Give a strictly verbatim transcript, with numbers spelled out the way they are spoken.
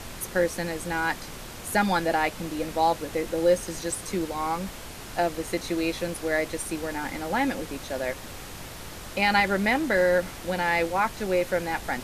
this person is not someone that I can be involved with. The list is just too long of the situations where I just see we're not in alignment with each other. And I remember when I walked away from that friendship,